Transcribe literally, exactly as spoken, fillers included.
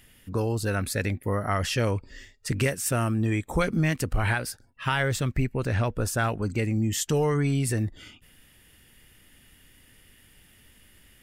goals that I'm setting for our show, to get some new equipment, to perhaps hire some people to help us out with getting new stories and